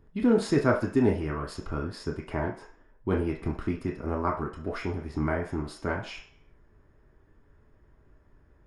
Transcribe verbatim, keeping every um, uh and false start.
"You don't sit after dinner here, I suppose," said the Count, when he had completed an elaborate washing of his mouth and moustache.